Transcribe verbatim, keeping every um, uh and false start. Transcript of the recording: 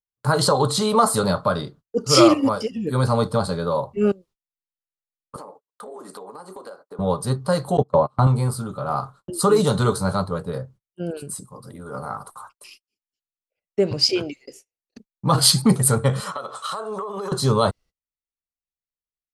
代謝落ちますよね、やっぱり。それは、落ちる、まあ、落ちる。嫁さんも言ってましたけど、うん。当時と同じことやっても、絶対効果は半減するから、それ以上に努力しなあかんって言われて、きうん。ついこと言うよな、とか。でも真理です。まあ、真理ですよね。あの、反論の余地のない